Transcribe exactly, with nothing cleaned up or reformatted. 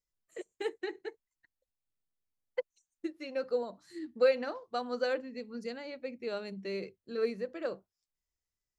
Sino como, bueno, vamos a ver si sí funciona y efectivamente lo hice, pero